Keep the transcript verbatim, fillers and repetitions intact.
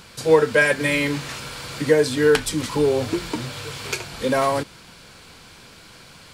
Or a bad name because you're too cool, you know.